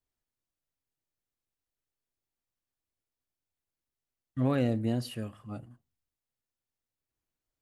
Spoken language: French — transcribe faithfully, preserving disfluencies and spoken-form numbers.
Oui, bien sûr. Ouais.